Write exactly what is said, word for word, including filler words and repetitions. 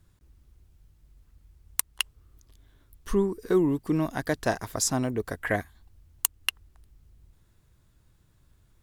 Puw awuruku no akata afasan no do kakra.